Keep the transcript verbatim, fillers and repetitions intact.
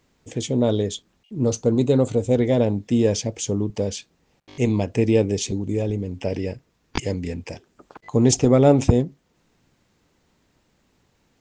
profesionales nos permiten ofrecer garantías absolutas en materia de seguridad alimentaria y ambiental. Con este balance